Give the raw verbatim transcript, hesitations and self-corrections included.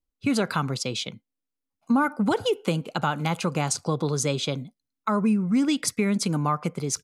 Here's our conversation. Mark, what do you think about natural gas globalization? Are we really experiencing a market that is